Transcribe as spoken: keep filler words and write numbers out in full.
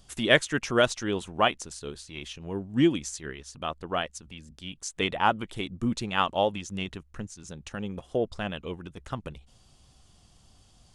If the Extraterrestrials Rights Association were really serious about the rights of these geeks, they'd advocate booting out all these native princes and turning the whole planet over to the company.